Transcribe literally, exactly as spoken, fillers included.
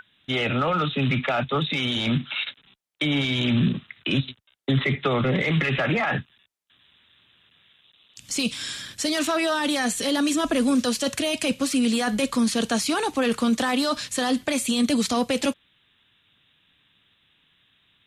gobierno, los sindicatos y, y, y el sector empresarial. Sí. Señor Fabio Arias, eh, la misma pregunta. ¿Usted cree que hay posibilidad de concertación o por el contrario será el presidente Gustavo Petro?